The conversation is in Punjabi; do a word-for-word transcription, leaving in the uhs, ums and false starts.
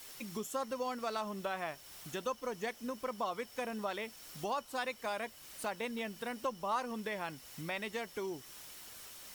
ਗੁੱਸਾ ਦਿਵਾਉਣ ਵਾਲਾ ਹੁੰਦਾ ਹੈ ਜਦੋਂ ਪ੍ਰੋਜੈਕਟ ਨੂੰ ਪ੍ਰਭਾਵਿਤ ਕਰਨ ਵਾਲੇ ਬਹੁਤ ਸਾਰੇ ਕਾਰਕ ਸਾਡੇ ਨਿਯੰਤਰਣ ਤੋਂ ਬਾਹਰ ਹੁੰਦੇ ਹਨ। Manager to